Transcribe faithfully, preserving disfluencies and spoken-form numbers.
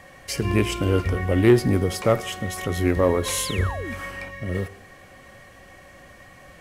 Сердечная эта болезнь, недостаточность развивалась